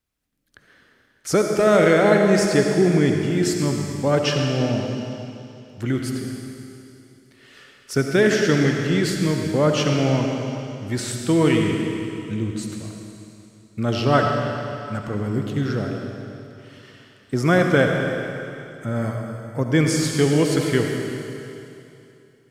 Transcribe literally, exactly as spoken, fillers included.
Це та реальність, яку ми дійсно бачимо в людстві. Це те, що ми дійсно бачимо в історії людства. На жаль, на превеликий жаль. І знаєте, один з філософів